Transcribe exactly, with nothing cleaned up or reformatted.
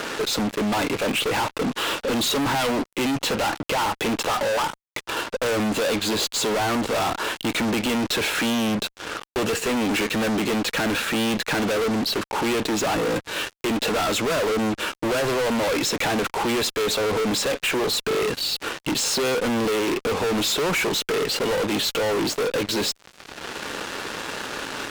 that something might eventually happen, and somehow into that gap, into that lack um, that exists around that, you can begin to feed other things. You can then begin to kind of feed kind of elements of queer desire into that as well, and whether or not it's a kind of queer space or a homosexual space, it's certainly a homosocial space, a lot of these stories that exist